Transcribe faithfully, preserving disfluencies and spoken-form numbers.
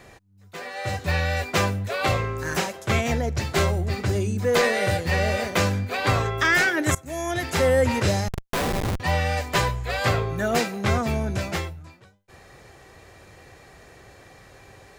I can't let you go, baby. I just wanna tell you that. No, no, no.